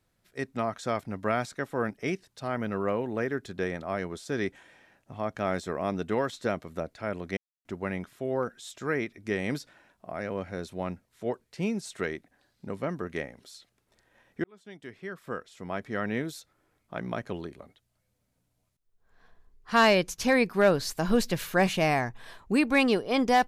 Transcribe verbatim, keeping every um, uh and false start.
It knocks off Nebraska for an eighth time in a row later today in Iowa City. The Hawkeyes are on the doorstep of that title game after winning four straight games. Iowa has won fourteen straight November games. You're listening to Here First from I P R News. I'm Michael Leland. Hi, it's Terry Gross, the host of Fresh Air. We bring you in-depth